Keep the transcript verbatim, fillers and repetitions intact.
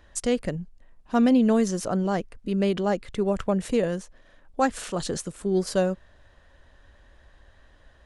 Taken, how many noises unlike be made like to what one fears? Why flutters the fool so?